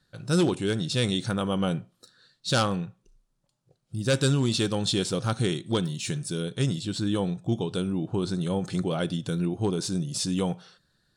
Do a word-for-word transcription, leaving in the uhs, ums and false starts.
但是我觉得你现在可以看到慢慢像你在登录一些东西的时候，它可以问你选择，诶你就是用 Google 登录，或者是你用苹果的 I D 登录，或者是你是用